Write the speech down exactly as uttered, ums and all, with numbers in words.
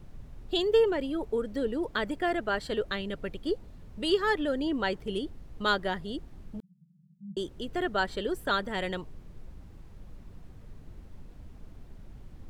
హిందీ మరియు ఉర్దూలు అధికార భాషలు అయినప్పటికీ, బీహార్లోని మైథిలి, మాగాహి, భోజ్పురి వంటి ఇతర భాషలు సాధారణం.